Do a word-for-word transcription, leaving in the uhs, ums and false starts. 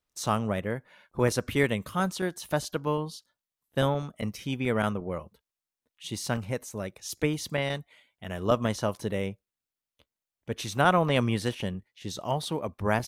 songwriter who has appeared in concerts, festivals, film, and T V around the world. She's sung hits like Spaceman and I Love Myself Today. But she's not only a musician, she's also a brass